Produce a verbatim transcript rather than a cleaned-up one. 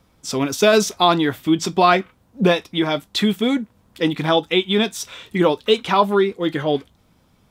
So when it says on your food supply that you have two food and you can hold eight units, you can hold eight cavalry or you can hold